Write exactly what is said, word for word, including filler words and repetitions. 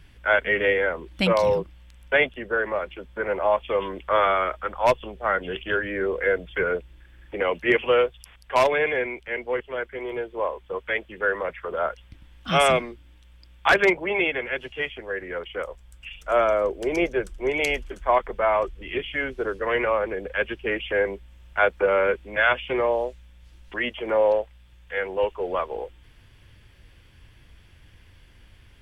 at eight a.m. Thank so you. Thank you very much. It's been an awesome, uh, an awesome time to hear you and to, you know, be able to call in and, and voice my opinion as well. So thank you very much for that. Awesome. Um, I think we need an education radio show. Uh, we need to we need to talk about the issues that are going on in education at the national, regional, and local level.